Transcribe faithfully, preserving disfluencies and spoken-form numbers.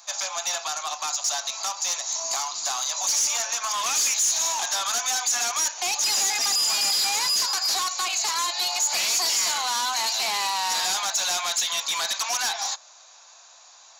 F M Manila para makapasok sa ating top ten countdown. Yan po si Sian Lim, mga Wapits. At uh, maraming maraming salamat. Thank you very much, Sian Lim. Nakag-shot tayo sa aming station sa Wow F M. Salamat, salamat sa inyo, team. At ito muna.